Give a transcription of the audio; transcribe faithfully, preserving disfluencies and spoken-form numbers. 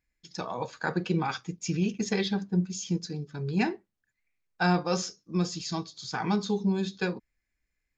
zur Aufgabe gemacht, die Zivilgesellschaft ein bisschen zu informieren, äh, was man sich sonst zusammensuchen müsste,